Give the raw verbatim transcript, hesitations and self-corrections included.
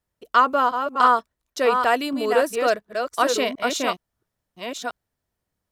आबा आ चैताली मोरजकर अशें अशें